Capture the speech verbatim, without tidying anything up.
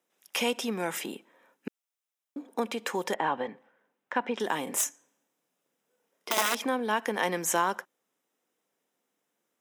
Katie Murphy und die tote Erbin. Kapitel eins. Der Leichnam lag in einem Sarg